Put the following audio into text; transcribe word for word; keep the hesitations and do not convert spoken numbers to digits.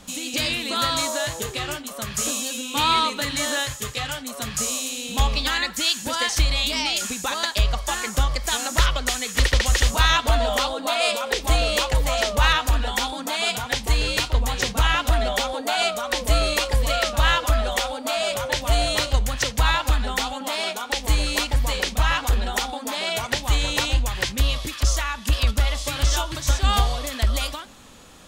D J Lisa, yo quiero ni some D. Marvin Lisa, yo quiero ni some D. Monkey on a dick, bitch, that shit ain't yeah. me. We bout to egg a fucking dunk, it's time to wobble on it. Just a bunch of wobble on the road, dick. I said wobble on the road, dick. A bunch of wobble on the road, dick. I said wobble on the road, dick. A bunch of wobble on the road, dick. I said wobble on the road, dick. Me and Peachy Shop getting ready for the show. For sure.